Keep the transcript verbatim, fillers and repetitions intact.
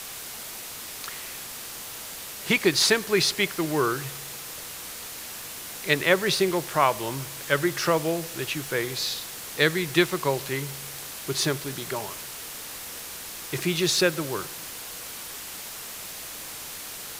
He could simply speak the word, and every single problem, every trouble that you face, every difficulty would simply be gone. If he just said the word.